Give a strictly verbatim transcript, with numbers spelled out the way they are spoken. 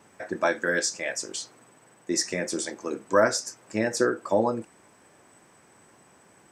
affected by various cancers. These cancers include breast cancer, colon